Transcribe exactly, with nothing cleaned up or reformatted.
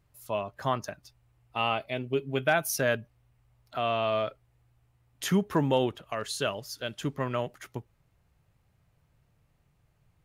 uh, content. Uh, and with, with that said, uh, to promote ourselves and to promote